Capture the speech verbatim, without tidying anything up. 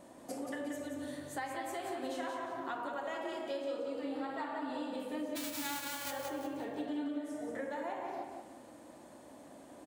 scooter की speed cycle से हमेशा आपको पता है कि तेज होती है, तो यहाँ पे आपको यही डिफरेंस भी दिखना तरफ से कि थर्टी किलोमीटर स्कूटर का है